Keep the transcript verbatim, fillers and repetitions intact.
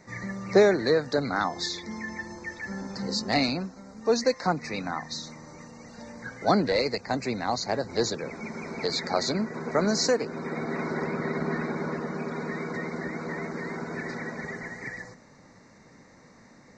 there lived a mouse. His name was the Country Mouse. One day, the Country Mouse had a visitor, his cousin from the city.